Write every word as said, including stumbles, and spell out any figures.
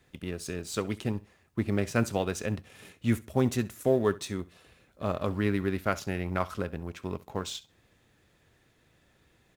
Eusebius is, so we can we can make sense of all this. And you've pointed forward to uh, a really, really fascinating Nachleben, which will, of course,